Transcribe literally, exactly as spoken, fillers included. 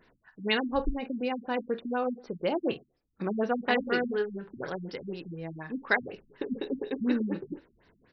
I mean, I'm hoping I can be outside for two hours today. I was outside for Elizabeth to eight. Yeah. Crazy.